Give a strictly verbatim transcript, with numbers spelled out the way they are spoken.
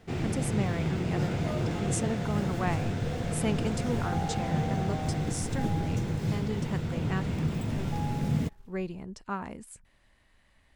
Princess Mary, on the other hand, instead of going away, sank into an armchair and looked sternly and intently at him with radiant eyes.